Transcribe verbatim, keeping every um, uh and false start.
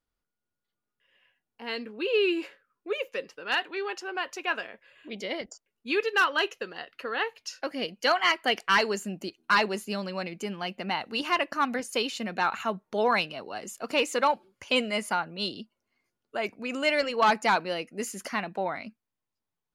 And we, we've been to the Met. We went to the Met together. We did. You did not like the Met, correct? Okay, don't act like I wasn't the I was the only one who didn't like the Met. We had a conversation about how boring it was. Okay, so don't pin this on me. Like, we literally walked out and be like, this is kind of boring.